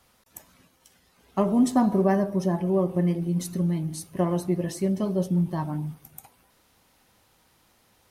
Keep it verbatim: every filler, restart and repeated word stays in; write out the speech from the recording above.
Alguns van provar de posar-lo al panell d'instruments, però les vibracions el desmuntaven.